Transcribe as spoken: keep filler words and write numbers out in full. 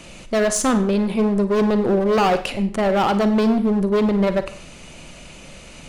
There are some men whom the women all like, and there are other men whom the women never